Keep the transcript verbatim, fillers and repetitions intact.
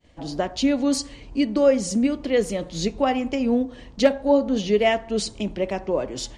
dativos e dois mil trezentos e quarenta e um de acordos diretos em precatórios.